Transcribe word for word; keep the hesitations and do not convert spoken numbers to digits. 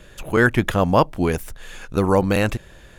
where to come up with the romantic